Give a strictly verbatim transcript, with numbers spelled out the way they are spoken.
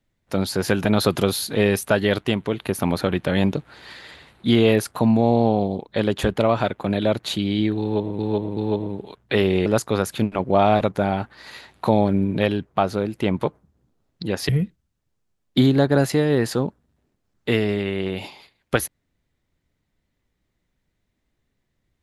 Entonces el de nosotros es taller tiempo, el que estamos ahorita viendo. Y es como el hecho de trabajar con el archivo, eh, las cosas que uno guarda, con el paso del tiempo y así. ¿Sí? Y la gracia de eso, eh, pues